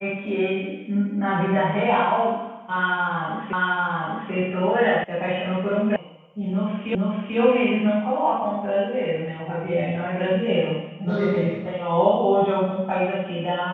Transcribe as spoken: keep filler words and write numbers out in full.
que ele, na vida real, a, a escritora se apaixonou por um brasileiro. E no, no filme eles não colocam o brasileiro, né? O Javier não é brasileiro. Não sei se ele é espanhol ou de algum país aqui da,